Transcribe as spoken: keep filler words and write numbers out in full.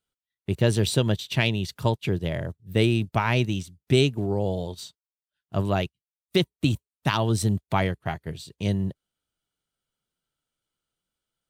because there's so much Chinese culture there, they buy these big rolls of like fifty thousand firecrackers in